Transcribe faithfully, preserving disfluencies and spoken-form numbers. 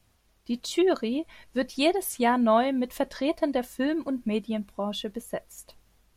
Die Jury wird jedes Jahr neu mit Vertretern der Film- und Medienbranche besetzt.